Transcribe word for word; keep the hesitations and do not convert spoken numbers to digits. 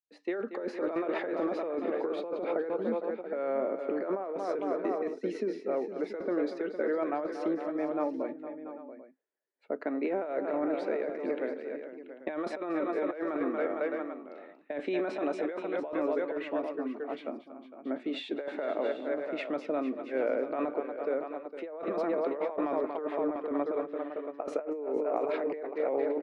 ستير كويس. انا لحقت مثلا الكورسات والحاجات دي في الجامعه، بس الثيسيس او رساله الماجستير تقريبا عملت تسعين بالمية منها اونلاين، فكان ليها جوانب سيئه كتير. يعني مثلا دايما دايما يعني في مثلا اسابيع في بعض ما بذاكرش مثلا عشان ما فيش دافع، او ما فيش مثلا انا كنت في اوقات مثلا كنت بروح مع الدكتور في المكتب مثلا اساله على حاجات، او